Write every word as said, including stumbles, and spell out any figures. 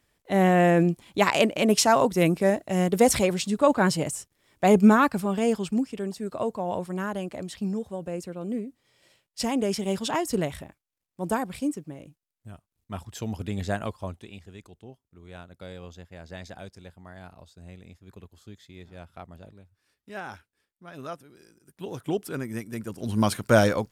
Um, ja, en, en ik zou ook denken, uh, de wetgever is natuurlijk ook aan zet. Bij het maken van regels moet je er natuurlijk ook al over nadenken. En misschien nog wel beter dan nu. Zijn deze regels uit te leggen? Want daar begint het mee. Ja, maar goed, sommige dingen zijn ook gewoon te ingewikkeld, toch? Ik bedoel, ja, dan kan je wel zeggen, ja, zijn ze uit te leggen? Maar ja, als het een hele ingewikkelde constructie is, ja, ga het maar eens uitleggen. Ja, maar inderdaad, dat klopt. En ik denk, denk dat onze maatschappij ook